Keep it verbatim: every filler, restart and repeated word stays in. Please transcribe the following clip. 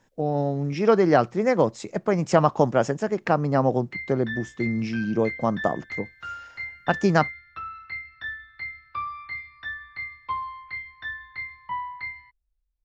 un giro degli altri negozi e poi iniziamo a comprare senza che camminiamo con tutte le buste in giro e quant'altro. Martina.